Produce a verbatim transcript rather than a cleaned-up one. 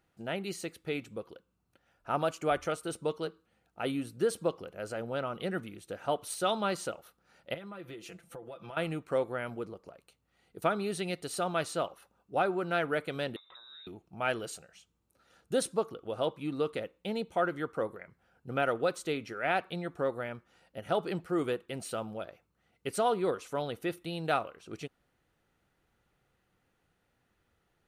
ninety-six page booklet. How much do I trust this booklet? I used this booklet as I went on interviews to help sell myself and my vision for what my new program would look like. If I'm using it to sell myself, why wouldn't I recommend it to my listeners? This booklet will help you look at any part of your program, no matter what stage you're at in your program, and help improve it in some way. It's all yours for only fifteen dollars, which